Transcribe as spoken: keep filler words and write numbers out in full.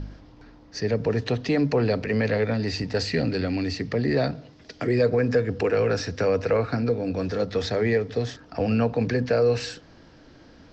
Será por estos tiempos la primera gran licitación de la municipalidad, habida cuenta que por ahora se estaba trabajando con contratos abiertos, aún no completados